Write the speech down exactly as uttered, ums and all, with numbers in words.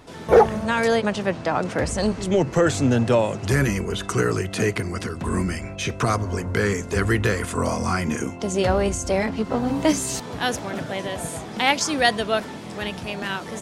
Not really much of a dog person. He's more person than dog. Denny was clearly taken with her grooming. She probably bathed every day for all I knew. Does he always stare at people like this? I was born to play this. I actually read the book when it came out.